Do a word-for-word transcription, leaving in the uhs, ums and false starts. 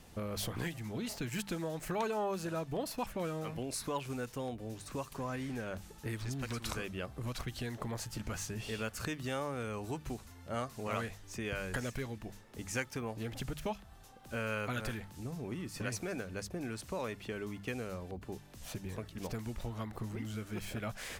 euh, son œil d'humoriste justement. Florian Oz est là. Bonsoir Florian. Euh, bonsoir Jonathan, bonsoir Coraline. Et vous, votre, vous bien. Votre week-end, comment s'est-il passé? Eh bah très bien, euh, repos. Hein, voilà. Ah oui. C'est, euh, canapé repos. Exactement. Il y a un petit peu de sport euh, à la bah, télé. Non, oui, c'est oui. la semaine. La semaine, le sport et puis euh, le week-end, euh, repos. C'est bien. Tranquillement. C'est un beau programme que vous oui. nous avez fait là.